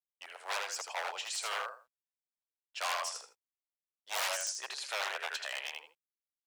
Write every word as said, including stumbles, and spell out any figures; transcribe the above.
You've read his apology, sir? Johnson. Yes, it is very entertaining.